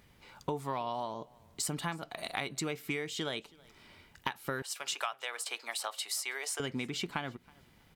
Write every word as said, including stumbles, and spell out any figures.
overall, sometimes I, I do I fear she, like, at first when she got there was taking herself too seriously. Like, maybe she kind of